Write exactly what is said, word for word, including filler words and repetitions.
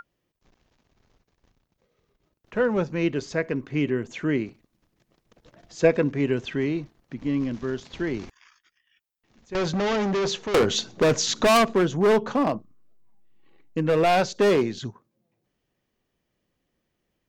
Turn with me to Second Peter three. Second Peter three, beginning in verse three. It says, knowing this first, that scoffers will come in the last days,